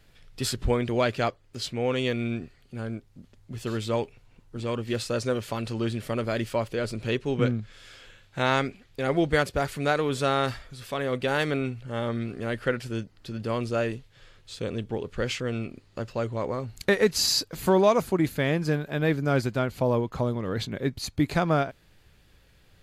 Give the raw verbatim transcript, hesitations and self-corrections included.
disappointing to wake up this morning and, you know, with the result result of yesterday. It's never fun to lose in front of eighty-five thousand people, but mm. um, you know, we'll bounce back from that. It was uh, it was a funny old game, and um, you know, credit to the to the Dons. They certainly brought the pressure and they play quite well. It's for a lot of footy fans and, and even those that don't follow Collingwood or Essendon, it's become a